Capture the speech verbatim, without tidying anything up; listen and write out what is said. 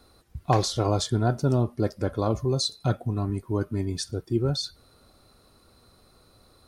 Els relacionats en el plec de clàusules economicoadministratives.